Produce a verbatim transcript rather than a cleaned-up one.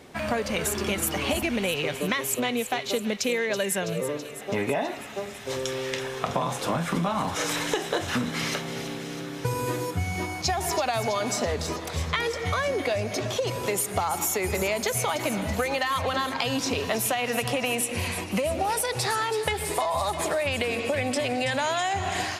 Protest against the hegemony of mass-manufactured materialism. Here we go. A bath toy from Bath. Just what I wanted. And I'm going to keep this Bath souvenir just so I can bring it out when I'm eighty and say to the kiddies, there was a time before three D printing, you know?